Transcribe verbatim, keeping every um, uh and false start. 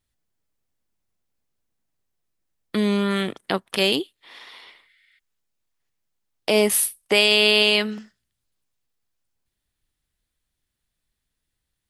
Mm, ok. Este,